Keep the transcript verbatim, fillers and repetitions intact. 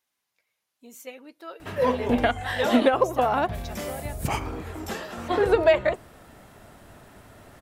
In seguito il pellegrino no, no, what? Cacciatore a...